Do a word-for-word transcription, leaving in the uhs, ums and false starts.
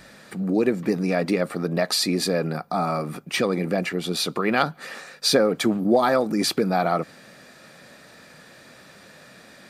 would have been the idea for the next season of Chilling Adventures of Sabrina. So to wildly spin that out of